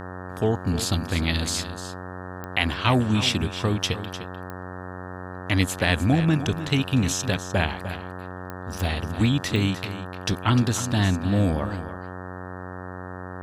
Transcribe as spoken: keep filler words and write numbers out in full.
important something is and how we should approach it. And it's that moment of taking a step back that we take to understand more